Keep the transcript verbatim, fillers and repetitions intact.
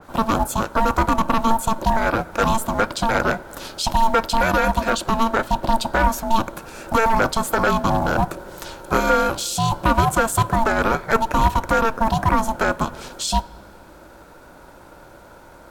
Prewencja, umetodena prevencija primāra, tur este vakcinarea și prin vaccinare anti-H P V va fi principalul subiect de anul acesta la eveniment. Uh, și prevenția secundară, adică efectuarea cu rigurozitate și